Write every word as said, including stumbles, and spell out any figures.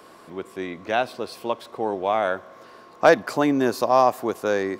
With the gasless flux core wire, I had cleaned this off with a